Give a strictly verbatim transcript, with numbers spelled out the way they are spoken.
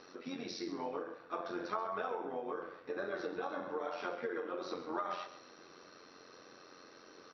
the P V C roller up to the top metal roller, and then there's another brush up here. You'll notice a brush